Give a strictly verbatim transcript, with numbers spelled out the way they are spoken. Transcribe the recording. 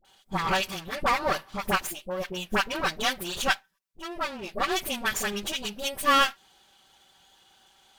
嗱，例如如果我們學習時報入邊發表文章指出，應用如果喺戰略上面出現偏差，